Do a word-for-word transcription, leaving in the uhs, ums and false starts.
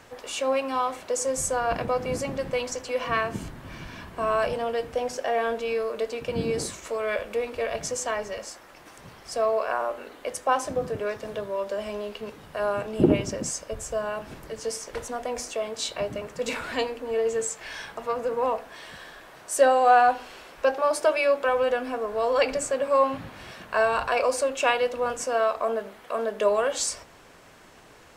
Showing off, this is uh, about using the things that you have, uh, you know, the things around you that you can use for doing your exercises. So um, it's possible to do it in the wall, the hanging uh, knee raises. It's uh, it's just it's nothing strange, I think, to do hanging knee raises above the wall. So, uh, but most of you probably don't have a wall like this at home. Uh, I also tried it once uh, on the on the doors.